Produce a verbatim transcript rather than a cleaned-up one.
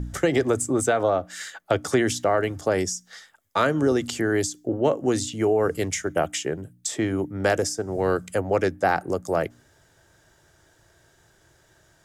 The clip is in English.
bring it. Let's let's have a, a clear starting place. I'm really curious, what was your introduction to medicine work and what did that look like?